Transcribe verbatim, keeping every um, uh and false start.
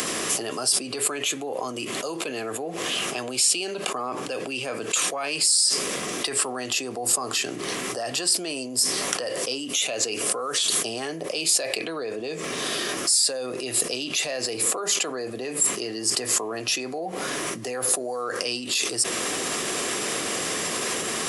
and it must be differentiable on the open interval. And we see in the prompt that we have a twice differentiable function. That just means that h has a first and a second derivative. So if h has a first derivative, it is differentiable. Therefore, h is